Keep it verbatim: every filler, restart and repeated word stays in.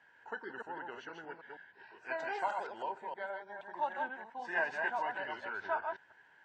Quickly before we go, show me what... It's a chocolate loaf you've got in there? See, I skipped right to dessert.